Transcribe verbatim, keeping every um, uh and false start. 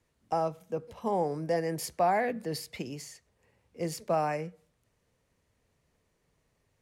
of the poem that inspired this piece is by